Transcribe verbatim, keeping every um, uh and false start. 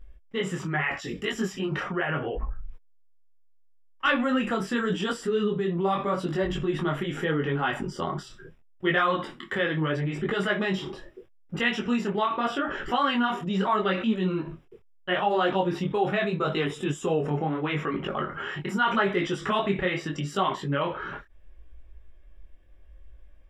This is magic. This is incredible. I really consider Just a Little Bit Blockbuster Attention Please my three favorite Enhypen songs. Without categorizing these, because like mentioned, Attention Please and Blockbuster, funnily enough, these aren't like even, they all like obviously both heavy, but they're still so far away from each other. It's not like they just copy pasted these songs, you know?